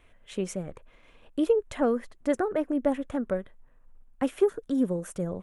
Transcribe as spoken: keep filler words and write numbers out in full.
she said. "Eating toast does not make me better-tempered. I feel evil still.